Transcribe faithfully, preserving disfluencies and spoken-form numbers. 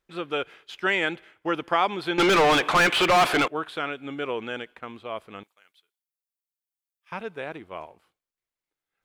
of the strand where the problem is in the middle, and it clamps it off, and it works on it in the middle, and then it comes off and unclamps it. How did that evolve?